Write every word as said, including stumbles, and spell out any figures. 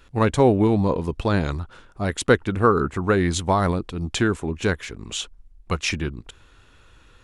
When I told Wilma of the plan, I expected her to raise violent and tearful objections, but she didn't.